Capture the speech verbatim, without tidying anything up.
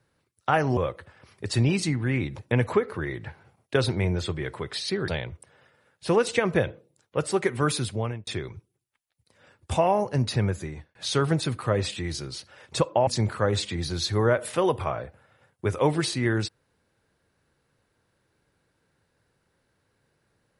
iLook. It's an easy read and a quick read. Doesn't mean this will be a quick series. So let's jump in. Let's look at verses one and two. Paul and Timothy, servants of Christ Jesus, to all in Christ Jesus who are at Philippi, with overseers